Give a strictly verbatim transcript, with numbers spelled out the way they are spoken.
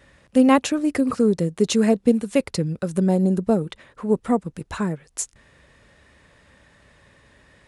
They naturally concluded that you had been the victim of the men in the boat, who were probably pirates.